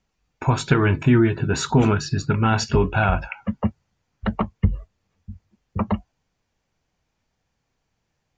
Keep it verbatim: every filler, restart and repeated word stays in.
Posterior inferior to the squamous is the mastode part.